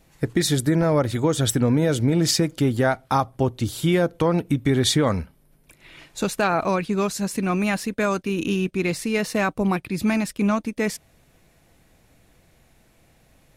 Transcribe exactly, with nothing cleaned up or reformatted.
Επίσης, Δίνα, ο αρχηγός αστυνομίας μίλησε και για αποτυχία των υπηρεσιών. Σωστά. Ο αρχηγός της αστυνομίας είπε ότι οι υπηρεσίες σε απομακρυσμένες κοινότητες